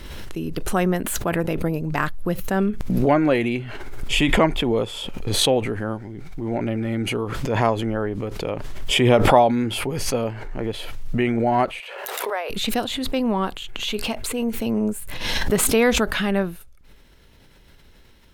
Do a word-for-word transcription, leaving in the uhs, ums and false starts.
the deployments? What are they bringing back with them? One lady, she come to us, a soldier here. We, we won't name names or the housing area, but uh, she had problems with, uh, I guess, being watched. Right. She felt she was being watched. She kept seeing things. The stairs were kind of